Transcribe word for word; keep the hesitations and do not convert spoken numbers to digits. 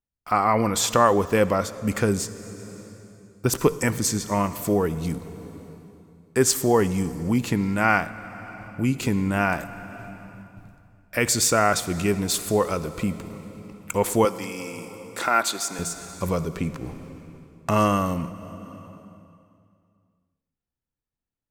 I, I want to start with that by, because let's put emphasis on for you. It's for you. We cannot, we cannot exercise forgiveness for other people or for the consciousness of other people. Um,